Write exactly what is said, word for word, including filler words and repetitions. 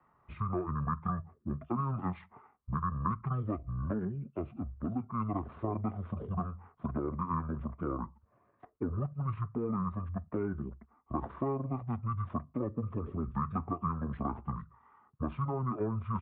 Sina en die metro onteien is met die metro wat nul as 'n billike en regverdige vergoeding vir daardie eiendom verklaar het. Al moet munisipale heffings betaal word, regverdig dit nie die vertrapping van grondwetlike eiendomsregte nie. Maar Sina en die A N C